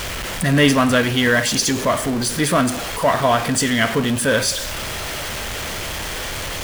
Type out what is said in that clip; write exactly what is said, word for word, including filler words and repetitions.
And these ones over here are actually still quite full. This, this one's quite high considering I put in first.